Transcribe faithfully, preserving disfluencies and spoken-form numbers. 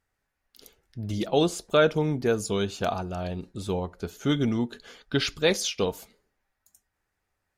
Die Ausbreitung der Seuche allein sorgte für genug Gesprächsstoff.